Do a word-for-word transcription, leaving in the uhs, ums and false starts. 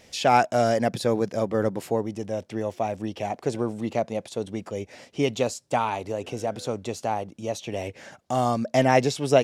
shot uh, an episode with Alberto before we did the three oh five recap, because we're recapping the episodes weekly. He had just died. Like, his episode just died yesterday. Um, and I just was like,